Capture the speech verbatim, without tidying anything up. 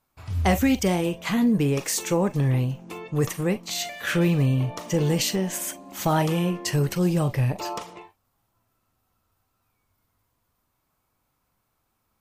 Every day can be extraordinary with rich, creamy, delicious Fage Total Yogurt.